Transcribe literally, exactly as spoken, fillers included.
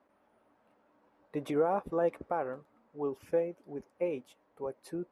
The giraffe-like pattern will fade with age to a two-tone.